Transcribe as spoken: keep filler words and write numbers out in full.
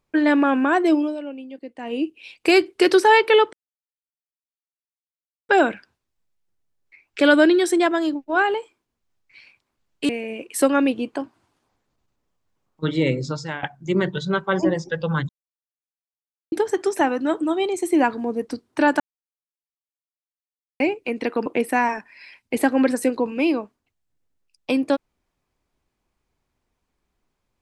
la mamá de uno de los niños que está ahí. Que, que tú sabes que lo peor, que los dos niños se llaman iguales y eh, son amiguitos. Oye, eso, o sea, dime tú, es una falta de respeto mayor. Entonces, tú sabes, no, no había necesidad como de tú tratar ¿eh? entre como esa, esa conversación conmigo. Entonces,